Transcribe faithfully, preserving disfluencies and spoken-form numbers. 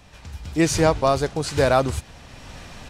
Esse rapaz é considerado